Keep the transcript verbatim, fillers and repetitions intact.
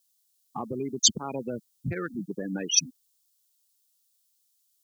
I believe it's part of the heritage of our nation.